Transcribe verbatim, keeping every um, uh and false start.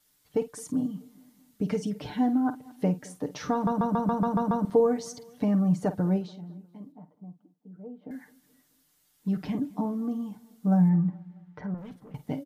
Fix me, because you cannot fix the trauma, forced family separation, and ethnic erasure. You can only learn to live with it.